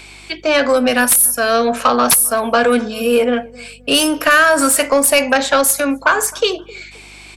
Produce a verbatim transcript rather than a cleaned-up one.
Que tem aglomeração, falação, barulheira. E em casa você consegue baixar os filmes quase que